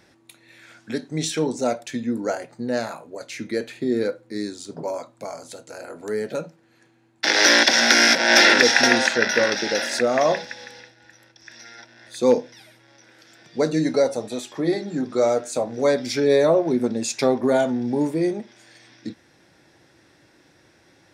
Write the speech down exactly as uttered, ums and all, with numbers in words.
Let me show that to you right now. What you get here is the bark parts that I have written. Let me shut down a bit of sound. So, what do you got on the screen? You got some WebGL with an histogram moving.